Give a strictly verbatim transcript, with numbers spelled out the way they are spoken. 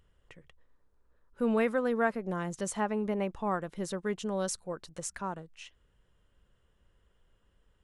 whom Waverley recognized as having been a part of his original escort to this cottage.